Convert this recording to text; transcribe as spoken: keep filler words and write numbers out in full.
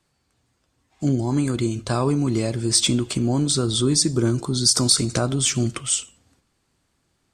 Um homem oriental e mulher vestindo quimonos azuis e brancos estão sentados juntos.